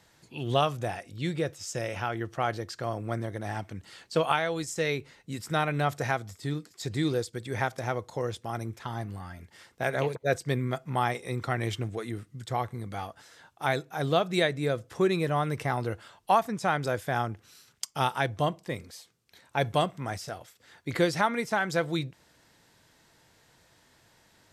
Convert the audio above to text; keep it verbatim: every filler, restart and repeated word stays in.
Love that. You get to say how your projects go and when they're going to happen. So I always say it's not enough to have a to-do, to-do list, but you have to have a corresponding timeline. That yeah. That's been my incarnation of what you're talking about. I, I love the idea of putting it on the calendar. Oftentimes I found uh, I bump things. I bump myself because how many times have we